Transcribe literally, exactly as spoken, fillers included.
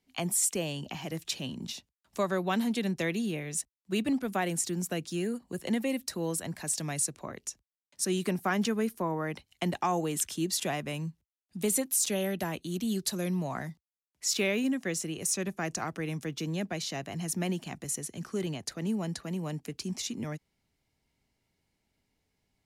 and staying ahead of change. For over one hundred thirty years, we've been providing students like you with innovative tools and customized support, so you can find your way forward and always keep striving. Visit strayer dot e d u to learn more. Strayer University is certified to operate in Virginia by Chev and has many campuses, including at twenty-one twenty-one fifteenth Street North.